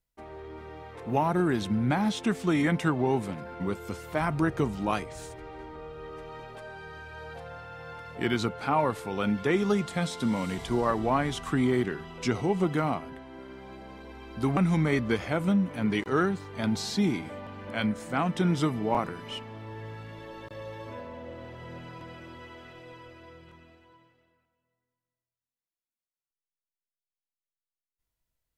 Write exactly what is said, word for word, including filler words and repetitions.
Water is masterfully interwoven with the fabric of life. It is a powerful and daily testimony to our wise Creator, Jehovah God, the one who made the heaven and the earth and sea and fountains of waters.